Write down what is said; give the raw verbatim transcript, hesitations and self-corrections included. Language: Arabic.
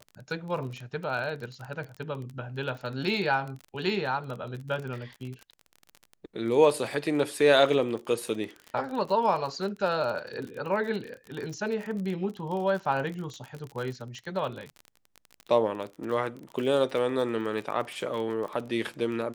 هتكبر مش هتبقى قادر، صحتك هتبقى متبهدلة. فليه يا عم، وليه يا عم ابقى متبهدل وانا كبير؟ اللي هو صحتي النفسية أغلى من القصة دي. اغلى طبعا. اصل انت ال- الراجل الانسان يحب يموت وهو واقف على رجله وصحته كويسة، مش كده ولا ايه؟ طبعا الواحد كلنا نتمنى إن ما نتعبش أو حد يخدمنا